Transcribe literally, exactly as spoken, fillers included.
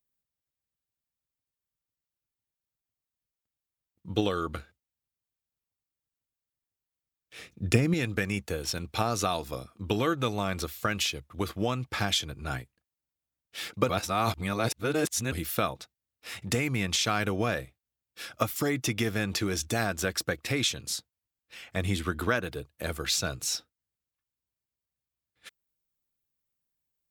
Blurb. Damian Benitez and Paz Alva blurred the lines of friendship with one passionate night. But he felt. Damian shied away, afraid to give in to his dad's expectations, and he's regretted it ever since.